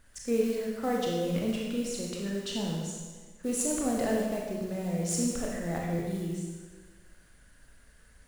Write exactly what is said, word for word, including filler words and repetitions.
greeted her cordially and introduced her to her chums, whose simple and unaffected manner soon put her at her ease.